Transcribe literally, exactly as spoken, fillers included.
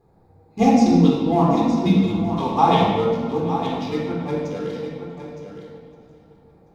Hanson was born in Cleveland, Ohio, where he lived in Shaker Heights area.